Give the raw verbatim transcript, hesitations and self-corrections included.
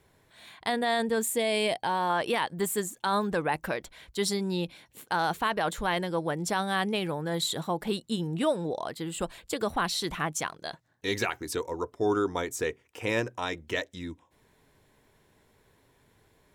And then they'll say, uh, yeah, this is on the record. 就是你呃发表出来那个文章啊内容的时候可以引用我，就是说这个话是他讲的。Exactly. So a reporter might say, can I get you